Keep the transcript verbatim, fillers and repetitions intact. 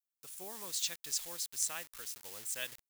The foremost checked his horse beside Percival and said,